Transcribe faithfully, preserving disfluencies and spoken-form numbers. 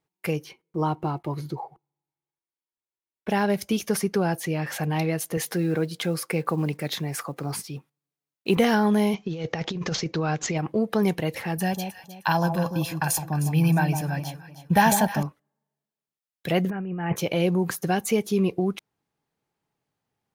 keď lápá po vzduchu. Práve v týchto situáciách sa najviac testujú rodičovské komunikačné schopnosti. Ideálne je takýmto situáciám úplne predchádzať alebo ich aspoň minimalizovať. Dá sa to. Pred vami máte e-book s dvadsiatimi úč-